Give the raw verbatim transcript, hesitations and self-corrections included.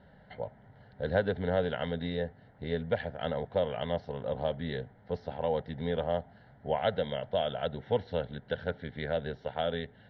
الهدف من هذه العملية هي البحث عن أوكار العناصر الإرهابية في الصحراء وتدميرها، وعدم إعطاء العدو فرصة للتخفي في هذه الصحاري